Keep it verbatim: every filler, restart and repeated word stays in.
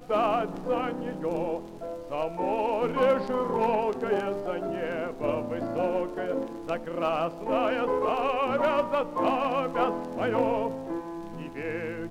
Стать за нее, за море широкое, за небо высокое, за красное знамя, за знамя свое.